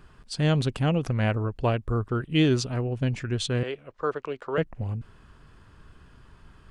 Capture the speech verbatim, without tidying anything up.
Sam's account of the matter, replied Perker, is, I will venture to say, a perfectly correct one.